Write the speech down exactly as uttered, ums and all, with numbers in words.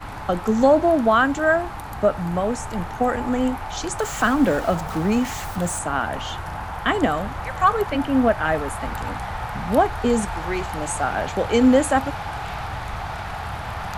A global wanderer, but most importantly, she's the founder of Grief Massage. I know, you're probably thinking what I was thinking. What is Grief Massage? Well, in this episode,